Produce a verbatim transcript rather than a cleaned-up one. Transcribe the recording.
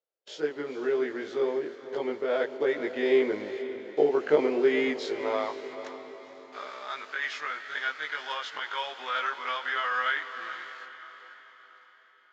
They've been really resilient, coming back late in the game and overcoming leads. And uh, uh, on the base running thing, I think I lost my gallbladder, but I'll be all right.